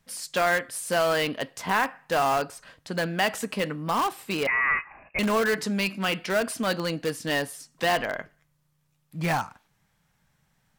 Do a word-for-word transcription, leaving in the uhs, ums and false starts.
start selling attack dogs to the Mexican mafia in order to make my drug smuggling business better. Yeah.